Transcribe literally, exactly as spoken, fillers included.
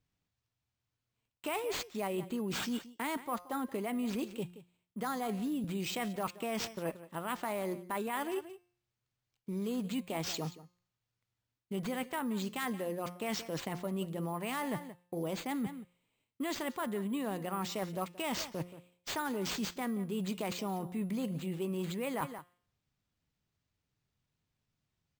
Qu'est-ce qui a été aussi important que la musique dans la vie du chef d'orchestre Rafael Paillari? L'éducation. Le directeur musical de l'Orchestre symphonique de Montréal, O S M, ne serait pas devenu un grand chef d'orchestre sans le système d'éducation publique du Venezuela.